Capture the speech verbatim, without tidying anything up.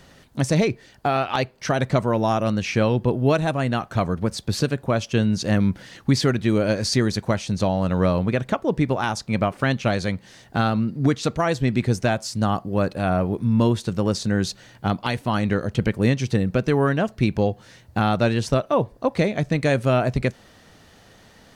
I say, hey, uh, I try to cover a lot on the show, but what have I not covered? What specific questions? And we sort of do a, a series of questions all in a row. And we got a couple of people asking about franchising, um, which surprised me because that's not what, uh, what most of the listeners um, I find are, are typically interested in. But there were enough people uh, that I just thought, oh, okay, I think I've, uh, I think I've.